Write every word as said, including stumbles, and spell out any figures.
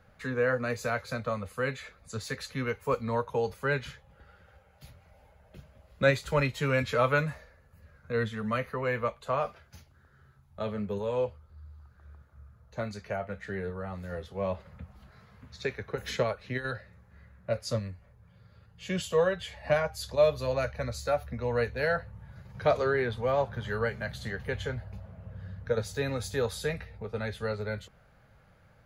there, nice accent on the fridge. It's a six cubic foot Norcold fridge. Nice twenty-two inch oven. There's your microwave up top, oven below. Tons of cabinetry around there as well. Let's take a quick shot here at some shoe storage, hats, gloves, all that kind of stuff can go right there. Cutlery as well, because you're right next to your kitchen. Got a stainless steel sink with a nice residential